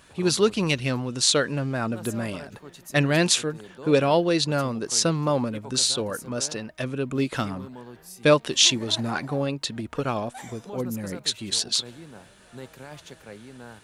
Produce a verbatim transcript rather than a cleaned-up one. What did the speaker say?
He was looking at him with a certain amount of demand, and Ransford, who had always known that some moment of this sort must inevitably come, felt that she was not going to be put off with ordinary excuses.